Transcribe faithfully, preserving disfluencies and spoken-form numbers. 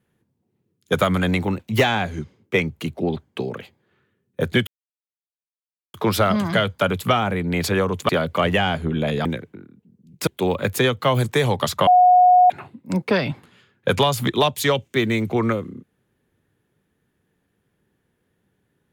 ja tämmöinen niin kuin jäähypenkkikulttuuri. Että nyt kun sä mm. käyttäydyt väärin, niin sä joudut aikaa jäähylle ja että se ei ole kauhean tehokas. Okei. Okay. Että lapsi oppii niin kuin